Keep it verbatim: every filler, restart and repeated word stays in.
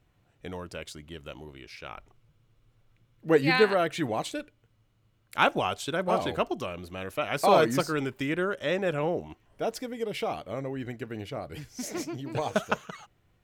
in order to actually give that movie a shot. Wait, yeah. You've never actually watched it? I've watched it. I've watched oh. it a couple times, matter of fact. I saw oh, that sucker s- in the theater and at home. That's giving it a shot. I don't know what you think giving a shot is. You watched it.